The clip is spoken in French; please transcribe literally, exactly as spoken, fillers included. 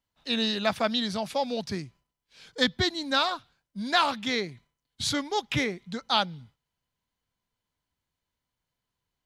et les, la famille, les enfants montaient. Et Pénina narguait, se moquait de Anne.